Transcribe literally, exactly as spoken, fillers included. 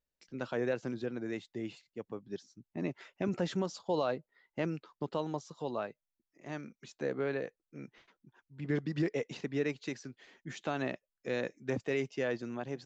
şeklinde kaydedersen üzerine de değiş, değişiklik yapabilirsin. Yani hem taşıması kolay, hem not alması kolay, hem işte böyle bir, bir, bir, bir işte bir yere gideceksin. Üç tane e, deftere ihtiyacın var. Hepsi